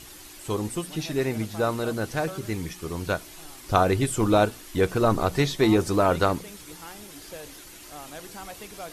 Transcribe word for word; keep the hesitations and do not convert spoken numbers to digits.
Sorumsuz kişilerin vicdanlarına terk edilmiş durumda. Tarihi surlar yakılan ateş ve yazılardan